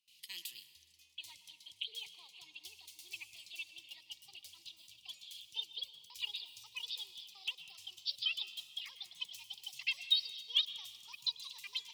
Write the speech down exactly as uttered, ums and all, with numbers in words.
country. It was a clear call from the Minister of Women Affairs, Gender and Community Development, Community Country, which said there's been operation, operation for livestock, and she challenged the house and the president.